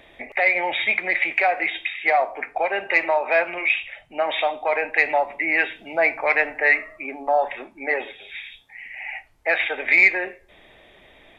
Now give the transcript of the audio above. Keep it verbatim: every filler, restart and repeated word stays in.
tem um significado especial, porque quarenta e nove anos não são quarenta e nove dias, nem quarenta e nove meses. É servir